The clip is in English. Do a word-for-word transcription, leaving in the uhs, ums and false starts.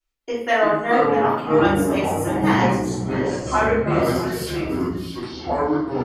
If there are no black or white spaces ahead, the pirate knows to assume